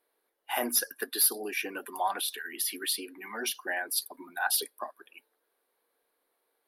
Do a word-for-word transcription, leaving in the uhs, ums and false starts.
Hence, at the dissolution of the monasteries he received numerous grants of monastic property.